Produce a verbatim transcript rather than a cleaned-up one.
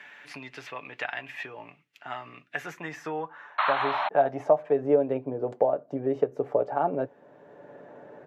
Das Wort mit der Einführung. Ähm, es ist nicht so, dass ich äh, die Software sehe und denke mir so, boah, die will ich jetzt sofort haben.